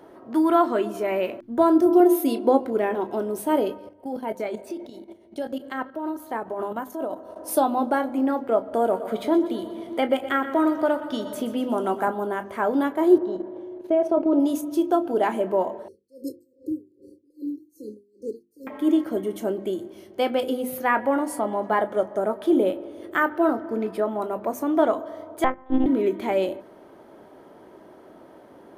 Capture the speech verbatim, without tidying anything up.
दूर हो जाए। बंधुगण शिव पुराण अनुसारे कुहाଯାଇଛି कि जदि आपण श्रावण मासर सोमवार दिन व्रत रखुछंती तेबे आपणकर किछि भी मनोकामना थाउ ना कहीं से सबू निश्चित पूरा हेबो। चाकरी खोजुछंती तेबे एही श्रावण सोमवार व्रत रखिले आपण को निज मन पसंदर चाकरी मिली थाए।